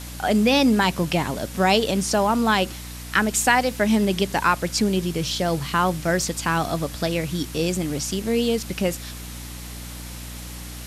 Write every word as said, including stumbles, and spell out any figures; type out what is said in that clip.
and then Michael Gallup, right? And so I'm like, I'm excited for him to get the opportunity to show how versatile of a player he is and receiver he is, because